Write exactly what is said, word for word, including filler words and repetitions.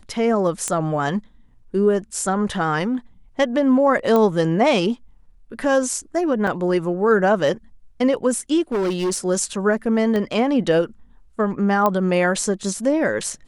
tale of someone who at some time had been more ill than they, because they would not believe a word of it, and it was equally useless to recommend an antidote for mal de mer such as theirs.